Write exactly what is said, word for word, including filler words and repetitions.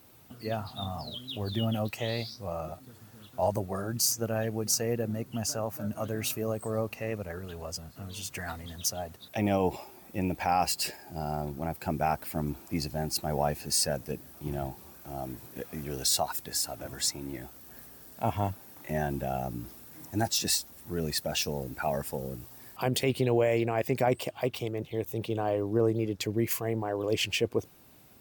Yeah, uh, we're doing okay. Uh, all the words that I would say to make myself and others feel like we're okay, but I really wasn't. I was just drowning inside. I know in the past, uh, when I've come back from these events, my wife has said that, you know, um, you're the softest I've ever seen you. Uh-huh. And, um, and that's just really special and powerful. And I'm taking away, you know, I think I, ca- I came in here thinking I really needed to reframe my relationship with